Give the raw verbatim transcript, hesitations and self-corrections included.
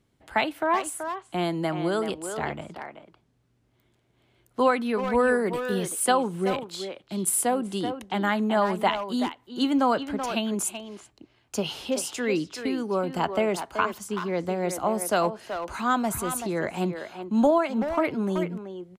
Pray for us, Pray for us and then, and we'll, then get we'll get started. Lord, your, Lord, word, your word is so is rich, so rich and so and deep, so deep, and I know, and I that, know e- that e- even though it even pertains, though it pertains to history, to history too, Lord, that there is prophecy here, there is also promises here, and more importantly,